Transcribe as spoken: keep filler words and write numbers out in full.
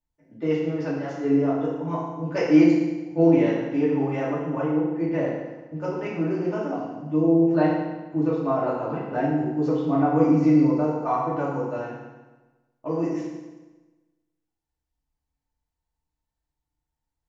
Test में भी संन्यास ले लिया, जब उन्हों उनका एज हो गया है, पेड हो गया है, बट भाई वो फिट है। उनका तुमने एक वीडियो देखा था, जो फ्लाइंग पुशअप्स मार रहा था भाई, फ्लाइंग पुशअप्स मारना कोई इजी नहीं होता, वो काफी टफ होता है। और वो इस